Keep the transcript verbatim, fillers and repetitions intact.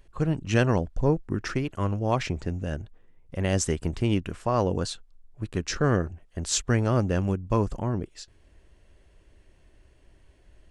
Couldn't General Pope retreat on Washington then, and as they continued to follow us, we could turn and spring on them with both armies?